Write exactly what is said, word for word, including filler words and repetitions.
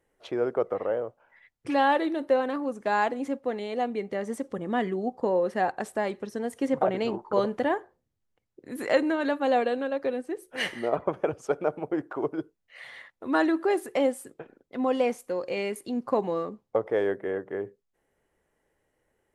Chido el cotorreo. Claro, y no te van a juzgar, ni se pone, el ambiente a veces se pone maluco, o sea, hasta hay personas que se ponen en Maluco. contra. Eh, No, la palabra no la conoces. No, pero suena muy cool. Maluco es, es molesto, es incómodo. Ok, ok, ok.